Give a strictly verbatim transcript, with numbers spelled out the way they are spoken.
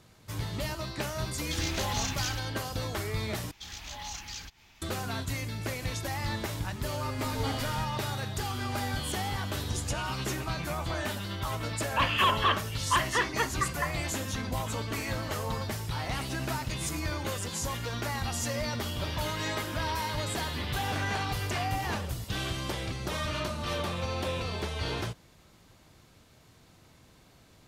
Never comes easy, gonna find another way. But I didn't finish that. I know I parked my car, but I don't know where it's at. Just talk to my girlfriend on the telephone. She says she needs some space and she wants to be alone. I asked if I could see her, was it something that I said? The only reply was I'd be better off dead.